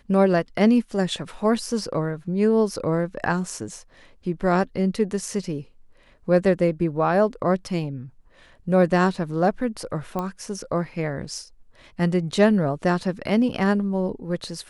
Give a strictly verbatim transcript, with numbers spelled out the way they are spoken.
Nor let any flesh of horses or of mules or of asses be brought into the city, whether they be wild or tame, nor that of leopards or foxes or hares, and in general that of any animal which is